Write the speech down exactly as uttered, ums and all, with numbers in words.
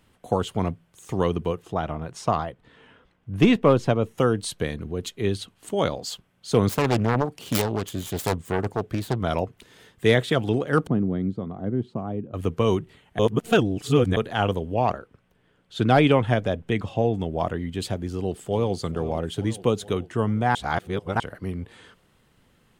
of course, want to throw the boat flat on its side. These boats have a third spin, which is foils. So instead of a normal keel, which is just a vertical piece of metal, they actually have little airplane wings on either side of the boat and the boat out of the water. So now you don't have that big hole in the water. You just have these little foils underwater. So these boats go dramatically faster. I mean,